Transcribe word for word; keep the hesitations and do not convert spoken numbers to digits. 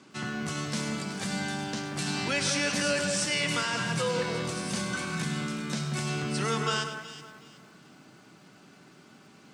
Wish you could see my thoughts through my